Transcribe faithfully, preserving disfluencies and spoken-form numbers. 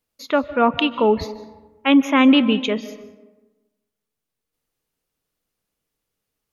of rocky coasts and sandy beaches.